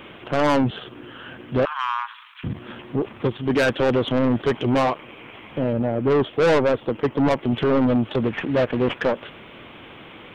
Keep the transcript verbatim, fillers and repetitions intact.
pounds. That's what the guy told us when we picked him up. And uh, there was four of us that picked him up and threw him into the back of this truck.